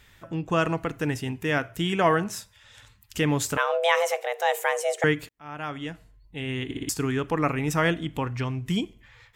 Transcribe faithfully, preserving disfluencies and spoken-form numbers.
un cuaderno perteneciente a T. Lawrence que mostraba un viaje secreto de Francis Drake a Arabia, eh, instruido por la reina Isabel y por John Dee.